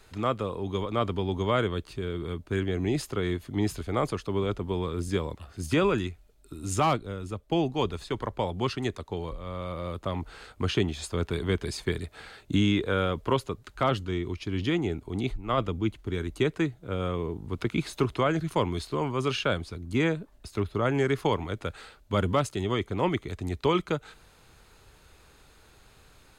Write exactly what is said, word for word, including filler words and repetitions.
Надо, угов... Надо было уговаривать премьер-министра и министра финансов, чтобы это было сделано. Сделали. За, за полгода все пропало. Больше нет такого там мошенничества в этой, в этой сфере. И э, просто каждое учреждение, у них надо быть приоритеты э, вот таких структуральных реформ. Мы снова возвращаемся. Где структуральные реформы? Это борьба с теневой экономикой. Это не только